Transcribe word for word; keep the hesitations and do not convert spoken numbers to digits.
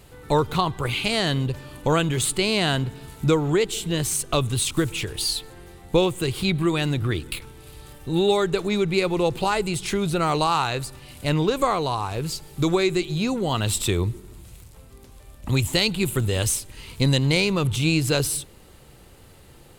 or comprehend or understand the richness of the Scriptures, both the Hebrew and the Greek. Lord, that we would be able to apply these truths in our lives and live our lives the way that you want us to. We thank you for this. In the name of Jesus,